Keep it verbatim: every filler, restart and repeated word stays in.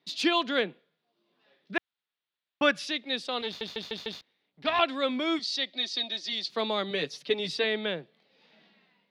his children. They put sickness on his children. God removes sickness and disease from our midst. Can you say amen?